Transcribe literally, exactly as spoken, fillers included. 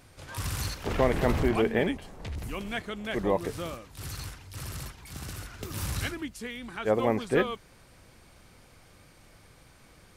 Trying to come through the end. You're neck and neck. Good rocket. Enemy team has the other no one's reserve. Dead.